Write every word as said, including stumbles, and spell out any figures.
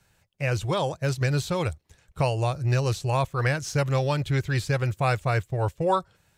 as well as Minnesota. Call Nilles Law Firm at seven oh one, two three seven, five five four four.